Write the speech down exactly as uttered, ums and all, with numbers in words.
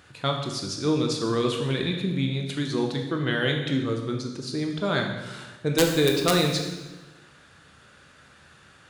The Countess's illness arose from an inconvenience resulting from marrying two husbands at the same time, and that the Italians